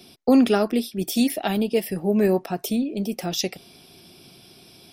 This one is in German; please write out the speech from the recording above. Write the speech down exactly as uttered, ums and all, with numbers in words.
Unglaublich, wie tief einige für Homöopathie in die Tasche greifen.